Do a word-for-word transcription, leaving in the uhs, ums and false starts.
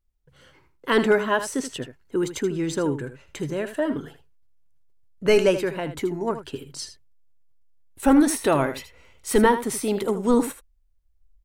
and her half-sister, who was two years older, to their family. They later had two more kids. From the start, Samantha seemed a willful